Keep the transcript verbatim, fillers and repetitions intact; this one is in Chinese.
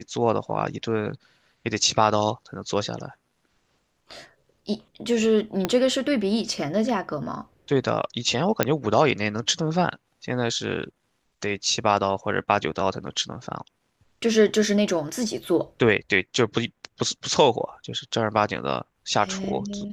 做的话，一顿也得七八刀才能做下来。一就是你这个是对比以前的价格吗？对的，以前我感觉五刀以内能吃顿饭，现在是得七八刀或者八九刀才能吃顿饭了。就是就是那种自己做。对对，就不不不凑合，就是正儿八经的下厨自